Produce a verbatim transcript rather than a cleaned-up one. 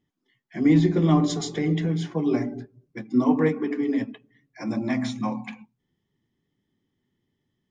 A musical note sustained to its full length, with no break between it and the next note.